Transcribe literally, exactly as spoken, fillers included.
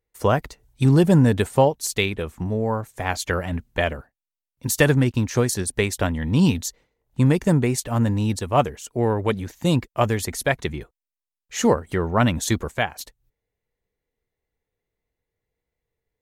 Flecked, you live in the default state of more, faster, and better. Instead of making choices based on your needs, you make them based on the needs of others or what you think others expect of you. Sure, you're running super fast.